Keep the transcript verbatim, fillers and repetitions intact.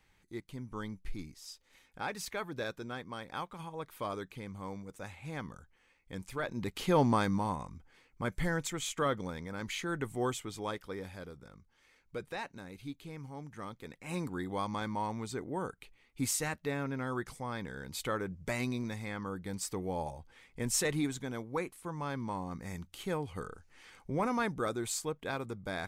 it can bring peace. I discovered that the night my alcoholic father came home with a hammer and threatened to kill my mom. My parents were struggling, and I'm sure divorce was likely ahead of them. But that night, he came home drunk and angry while my mom was at work. He sat down in our recliner and started banging the hammer against the wall and said he was going to wait for my mom and kill her. One of my brothers slipped out of the back